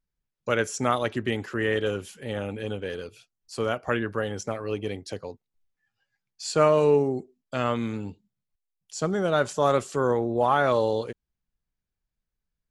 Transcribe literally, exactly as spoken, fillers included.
but it's not like you're being creative and innovative. So that part of your brain is not really getting tickled. So um, something that I've thought of for a while